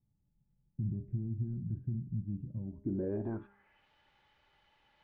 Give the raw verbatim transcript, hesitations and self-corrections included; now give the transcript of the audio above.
In der Kirche befinden sich auch Gemälde